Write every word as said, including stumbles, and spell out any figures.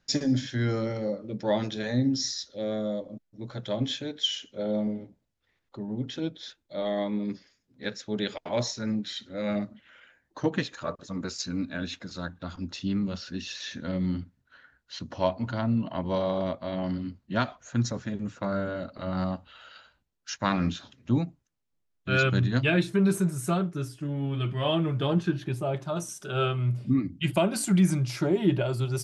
bisschen für LeBron James äh, und Luka Doncic ähm, geroutet. Ähm, jetzt, wo die raus sind, äh, gucke ich gerade so ein bisschen, ehrlich gesagt, nach einem Team, was ich ähm, supporten kann. Aber ähm, ja, finde es auf jeden Fall äh, spannend. Du? Wie ist es bei Ähm, dir? ja, ich finde es interessant, dass du LeBron und Doncic gesagt hast. Ähm, Hm. Wie fandest du diesen Trade? Also das